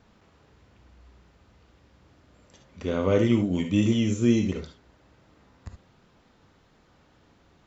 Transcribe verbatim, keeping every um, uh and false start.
говорю убери из игр